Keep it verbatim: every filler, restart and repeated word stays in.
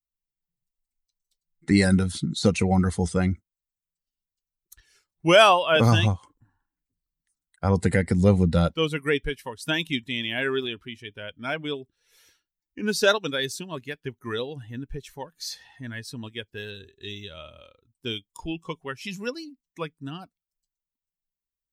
the end of such a wonderful thing. Well, I oh, think I don't think I could live with that. Those are great pitchforks. Thank you, Danny. I really appreciate that. And I will, in the settlement, I assume I'll get the grill and the pitchforks, and I assume I'll get the a uh, the cool cookware. She's really like not